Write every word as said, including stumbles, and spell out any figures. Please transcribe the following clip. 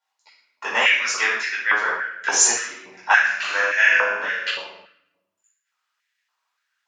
The name was given to the river, the city, and to the Hale Lake.